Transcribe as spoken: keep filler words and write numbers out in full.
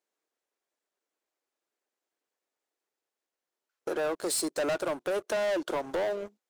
Creo que cita la trompeta, el trombón.